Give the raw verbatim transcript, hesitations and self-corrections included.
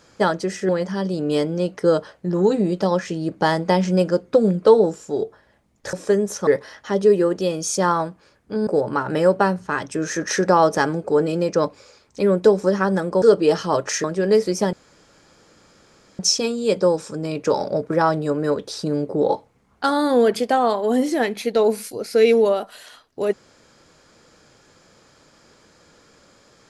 讲就是因为它里面那个鲈鱼倒是一般，但是那个冻豆腐分层，它就有点像嗯果嘛，没有办法就是吃到咱们国内那种那种豆腐，它能够特别好吃，就类似于像千叶豆腐那种，我不知道你有没有听过。嗯，我知道，我很喜欢吃豆腐，所以我我